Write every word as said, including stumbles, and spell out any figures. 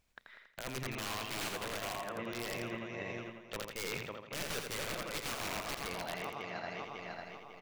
แล้วมีทีมน้องทีมไปด้วยแล้วไม่เรื่อยๆจบเพลงจบเพลงจบเพลงไม่ทำอะไรเพลงอะไรเพลงอะไรเพลงอะไร